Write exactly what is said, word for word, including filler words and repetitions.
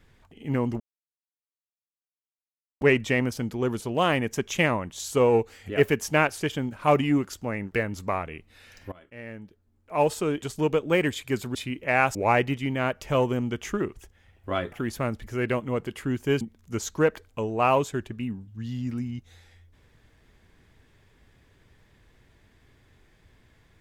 you know, the way Jameson delivers the line, it's a challenge. So yeah. if it's not Sishin, how do you explain Ben's body? Right. And also, just a little bit later, she gives. She asks, "Why did you not tell them the truth?" Right. She responds, "Because I don't know what the truth is." The script allows her to be really